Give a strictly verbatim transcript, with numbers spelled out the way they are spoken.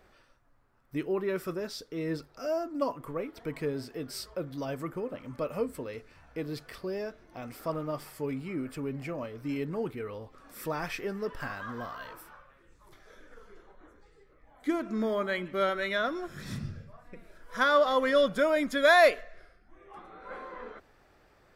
The audio for this is uh, not great because it's a live recording, but hopefully it is clear and fun enough for you to enjoy the inaugural Flash in the Pan Live. Good morning, Birmingham. How are we all doing today?